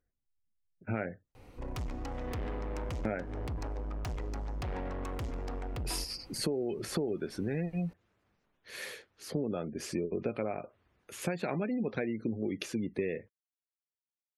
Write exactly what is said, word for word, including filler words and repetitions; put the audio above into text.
はい。はい。そう、そうですね。そうなんですよ。だから、最初あまりにも大陸の方行き過ぎて